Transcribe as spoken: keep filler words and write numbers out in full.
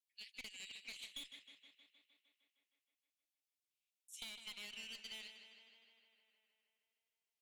Sí, sería raro tener